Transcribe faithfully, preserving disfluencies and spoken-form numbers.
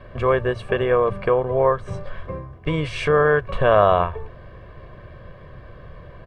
enjoyed this video of Guild Wars, be sure to